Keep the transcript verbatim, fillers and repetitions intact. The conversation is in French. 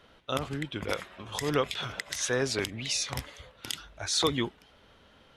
un rue de la Vreloppe, seize, huit cents à Soyaux